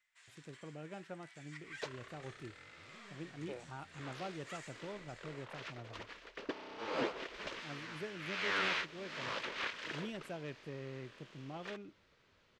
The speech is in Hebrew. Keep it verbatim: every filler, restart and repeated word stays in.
עשית את כל הבלגן שמה שאני שיצר אותי. אני, הנבל יצר את הטוב והטוב יצר את הנבל. אז זה בעצם מה שקורה כאן. מי יצר את קפטן מרוויל?